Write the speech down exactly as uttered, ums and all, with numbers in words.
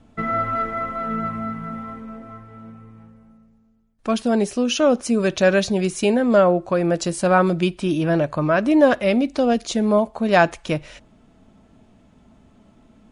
Poštovani slušaoci, u večerašnjim visinama u kojima će sa vama biti Ivana Komadina emitovat ćemo koljatke.